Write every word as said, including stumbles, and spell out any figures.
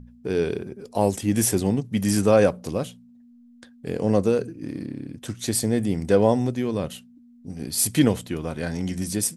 E, altı yedi sezonluk bir dizi daha yaptılar. E, ona da e, Türkçesi ne diyeyim? Devam mı diyorlar? E, spin-off diyorlar. Yani İngilizcesi